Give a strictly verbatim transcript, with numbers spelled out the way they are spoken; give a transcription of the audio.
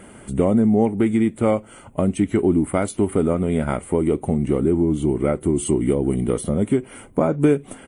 دان مرغ بگیرید تا آنچه که علوفه است و فلان و این حرفا یا کنجاله و ذرت و سویا و این داستانا که باید به